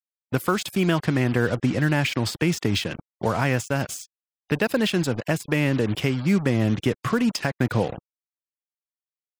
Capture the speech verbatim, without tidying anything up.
the first female commander of the International Space Station, or I S S. The definitions of S-band and Ku band get pretty technical.